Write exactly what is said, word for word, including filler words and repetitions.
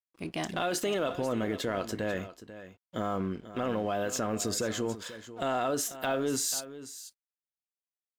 again. I was thinking about pulling my guitar out today. Um, I don't know why that sounds so sexual. Uh, I was, I was